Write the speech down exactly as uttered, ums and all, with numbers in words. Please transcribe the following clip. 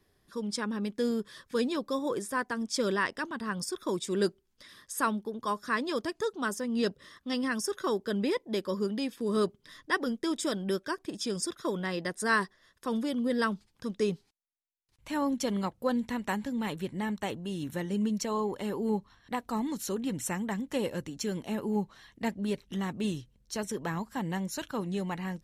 không hai tư với nhiều cơ hội gia tăng trở lại các mặt hàng xuất khẩu chủ lực. Song cũng có khá nhiều thách thức mà doanh nghiệp, ngành hàng xuất khẩu cần biết để có hướng đi phù hợp, đáp ứng tiêu chuẩn được các thị trường xuất khẩu này đặt ra. Phóng viên Nguyên Long thông tin. Theo ông Trần Ngọc Quân, tham tán thương mại Việt Nam tại Bỉ và Liên minh châu Âu E U, đã có một số điểm sáng đáng kể ở thị trường E U, đặc biệt là Bỉ, cho dự báo khả năng xuất khẩu nhiều mặt hàng